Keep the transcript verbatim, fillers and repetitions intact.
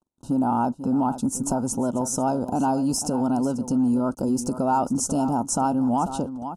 You know, I've been watching since I was little, so I, and I used to, when I lived in New York, I used to go out and stand outside and watch it.